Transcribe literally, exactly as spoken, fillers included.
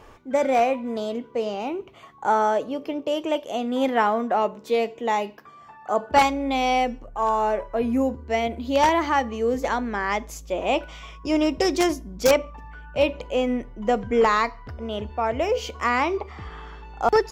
the red nail paint, uh, you can take like any round object like a pen nib or a U pen. Here I have used a matchstick. You need to just dip it in the black nail polish and uh, put